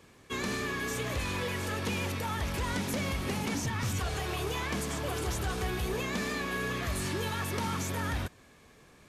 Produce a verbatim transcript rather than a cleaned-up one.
Что-то менять, нужно что-то менять. Невозможно.